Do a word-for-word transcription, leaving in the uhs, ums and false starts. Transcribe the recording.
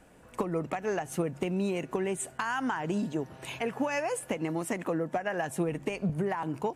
Color para la suerte miércoles, amarillo. El jueves tenemos el color para la suerte blanco.